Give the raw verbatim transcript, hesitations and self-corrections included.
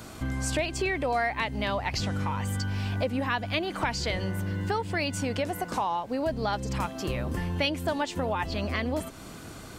straight to your door at no extra cost. If you have any questions, feel free to give us a call. We would love to talk to you. Thanks so much for watching, and we'll see you.